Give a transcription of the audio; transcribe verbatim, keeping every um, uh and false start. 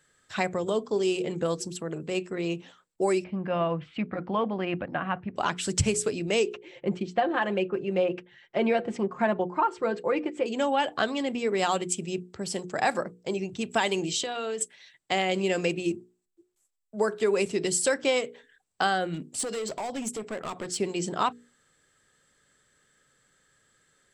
hyper locally and build some sort of bakery, or you can go super globally, but not have people actually taste what you make and teach them how to make what you make. And you're at this incredible crossroads. Or you could say, you know what, I'm going to be a reality T V person forever. And you can keep finding these shows and, you know, maybe work your way through this circuit. Um, so there's all these different opportunities and options.